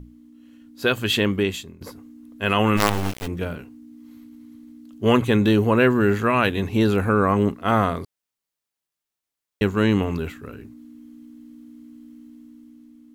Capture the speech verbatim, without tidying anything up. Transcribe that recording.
selfish ambitions, and on and on we can go. One can do whatever is right in his or her own eyes. We have room on this road.